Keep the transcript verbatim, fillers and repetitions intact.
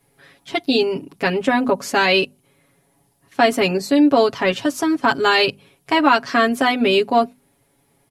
出現緊張局勢。費城宣布提出新法例，計劃限制美國